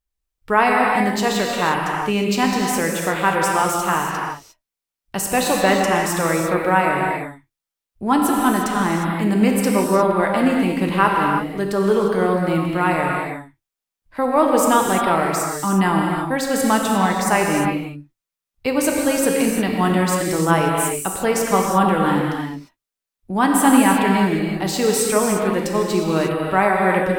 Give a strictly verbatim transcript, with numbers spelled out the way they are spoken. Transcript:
Briar and the Cheshire Cat, the enchanting search for Hatter's lost hat. A special bedtime story for Briar. Once upon a time, in the midst of a world where anything could happen, lived a little girl named Briar. Her world was not like ours. Oh no, hers was much more exciting. It was a place of infinite wonders and delights, a place called Wonderland. One sunny afternoon, as she was strolling through the Tulgey Wood, Briar heard a